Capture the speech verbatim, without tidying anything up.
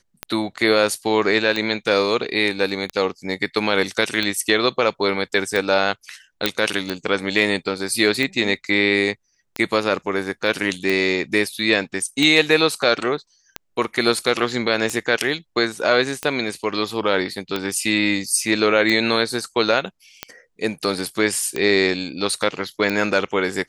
Tú que vas por el alimentador, el alimentador tiene que tomar el carril izquierdo para poder meterse a la, al carril del Transmilenio. Entonces, sí o sí, tiene que, que pasar por ese carril de, de estudiantes. Y el de los carros, porque los carros invaden ese carril, pues a veces también es por los horarios. Entonces, si, si el horario no es escolar, entonces pues eh, los carros pueden andar por ese